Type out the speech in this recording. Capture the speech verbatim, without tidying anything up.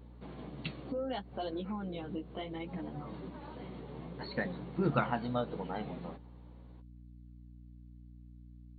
そうやったら日本には絶対ないからな。確かに、プーから始まるとこないもんな。